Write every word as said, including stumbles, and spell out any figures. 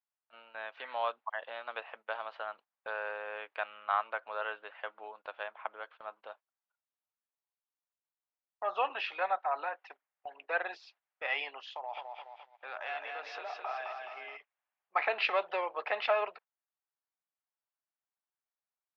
إن في مواد معيّنة بتحبها مثلًا، آآ كان عندك مُدرِّس بتحبه أنت فاهم، حبِّبك في مادة؟ ما أظنش إن أنا اتعلّقت بمُدرِّس بعينه الصراحة، لأ يعني بس لأ يعني ما كانش مادة ما كانش